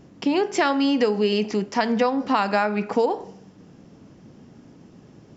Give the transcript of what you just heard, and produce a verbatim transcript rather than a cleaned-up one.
can you tell me the way to Tanjong Pagar Ricoh